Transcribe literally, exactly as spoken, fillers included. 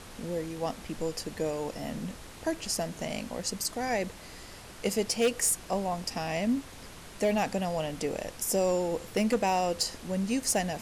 where you want people to go and purchase something or subscribe, if it takes a long time, they're not going to want to do it. So think about when you've signed up